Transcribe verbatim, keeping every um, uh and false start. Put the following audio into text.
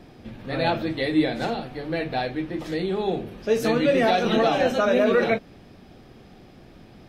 मैंने आपसे कह दिया ना कि मैं डायबिटिक नहीं हूँ। सही समझ में नहीं आया।